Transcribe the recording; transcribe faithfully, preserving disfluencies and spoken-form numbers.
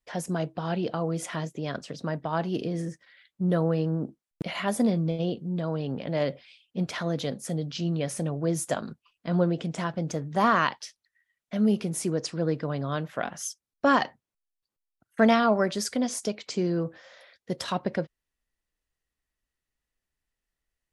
because my body always has the answers. My body is knowing, it has an innate knowing and a intelligence and a genius and a wisdom. And when we can tap into that, then we can see what's really going on for us. But for now, we're just going to stick to the topic of